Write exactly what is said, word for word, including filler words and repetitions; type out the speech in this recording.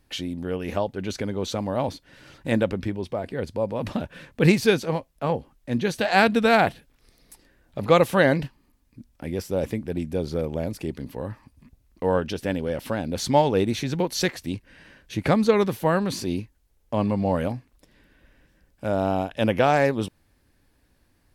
actually really help. They're just going to go somewhere else, end up in people's backyards, blah, blah, blah. But he says, oh, oh, and just to add to that, I've got a friend, I guess that I think that he does uh, landscaping for, or just anyway, a friend, a small lady. She's about sixty. She comes out of the pharmacy on Memorial, uh, and a guy was